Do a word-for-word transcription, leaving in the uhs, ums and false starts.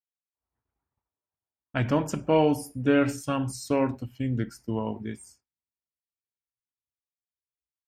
I don't suppose there's some sort of index to all this?